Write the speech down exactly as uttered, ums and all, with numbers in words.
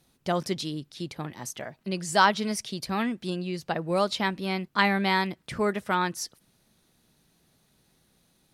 delta G ketone ester, an exogenous ketone being used by world champion, Ironman, Tour de France,